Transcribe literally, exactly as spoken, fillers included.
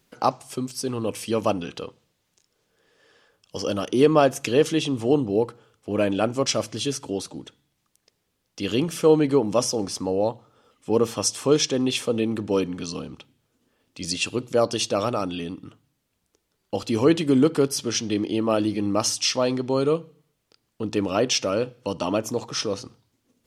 ab fünfzehnhundertvier wandelte. Aus einer ehemals gräflichen Wohnburg wurde ein landwirtschaftliches Großgut. Die ringförmige Umwasserungsmauer wurde fast vollständig von den Gebäuden gesäumt, die sich rückwärtig daran anlehnten. Auch die heutige Lücke zwischen dem ehemaligen Mastschweingebäude und dem Reitstall war damals noch geschlossen.